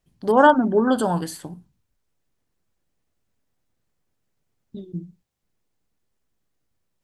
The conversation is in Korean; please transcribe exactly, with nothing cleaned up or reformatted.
너라면 뭘로 정하겠어? 음.